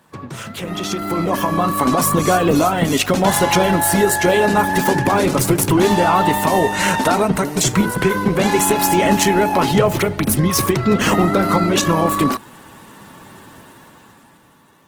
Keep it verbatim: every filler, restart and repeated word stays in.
Kennt ihr Shit wohl noch am Anfang, was ne geile Line. Ich komm aus der Train und ziehe straight an nach dir vorbei. Was willst du in der A D V? Daran Takt des Spiels picken, wenn dich selbst die Entry-Rapper hier auf Trap Beats mies ficken. Und dann komm ich noch auf den...